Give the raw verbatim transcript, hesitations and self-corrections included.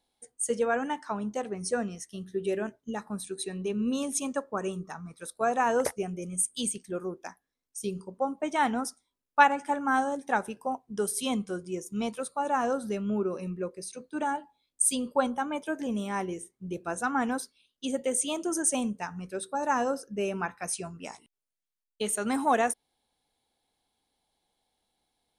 se llevaron a cabo intervenciones que incluyeron la construcción de mil ciento cuarenta metros cuadrados de andenes y ciclorruta, cinco pompeyanos, para el calmado del tráfico, doscientos diez metros cuadrados de muro en bloque estructural, cincuenta metros lineales de pasamanos y setecientos sesenta metros cuadrados de demarcación vial. Estas mejoras